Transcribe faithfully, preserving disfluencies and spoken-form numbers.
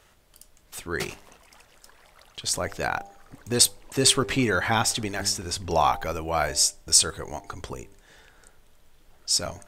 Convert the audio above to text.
three. Just like that. This, this repeater has to be next to this block, otherwise the circuit won't complete. So